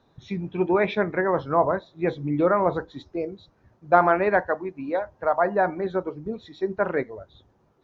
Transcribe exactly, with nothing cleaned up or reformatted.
S'introdueixen regles noves i es milloren les existents, de manera que avui dia treballa amb més de dos mil sis-centes regles.